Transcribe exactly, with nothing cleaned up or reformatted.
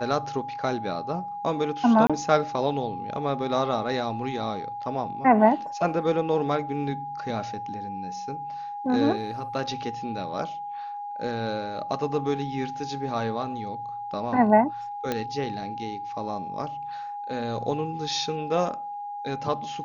Mesela tropikal bir ada. Ama böyle Tamam. tsunami sel falan olmuyor. Ama böyle ara ara yağmur yağıyor. Tamam mı? Evet. Sen de böyle normal günlük kıyafetlerindesin. Hı hı. Ee, hatta ceketin de var. Ee, adada böyle yırtıcı bir hayvan yok. Tamam mı? Evet. Böyle ceylan, geyik falan var. Ee, onun dışında e, tatlı su